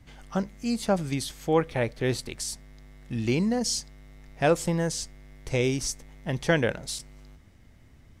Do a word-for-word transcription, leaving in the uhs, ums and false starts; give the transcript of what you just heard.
On each of these four characteristics, leanness, healthiness, taste, and tenderness,